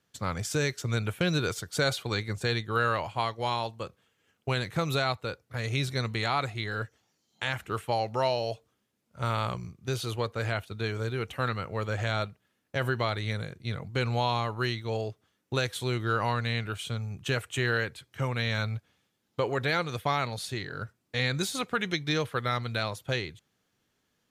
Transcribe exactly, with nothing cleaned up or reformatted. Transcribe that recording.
ninety-six and then defended it successfully against Eddie Guerrero at Hog Wild. But when it comes out that, hey, he's going to be out of here after Fall Brawl, um, this is what they have to do. They do a tournament where they had everybody in it, you know, Benoit, Regal, Lex Luger, Arn Anderson, Jeff Jarrett, Conan, but we're down to the finals here. And this is a pretty big deal for Diamond Dallas Page.